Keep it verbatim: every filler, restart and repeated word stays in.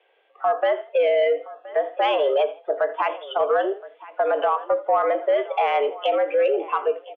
purpose is the same. It's to protect children from adult performances and imagery in public